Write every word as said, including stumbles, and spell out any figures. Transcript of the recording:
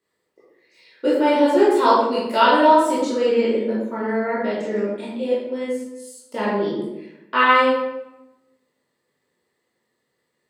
With my husband's help, we got it all situated in the corner of our bedroom, and it was stunning. I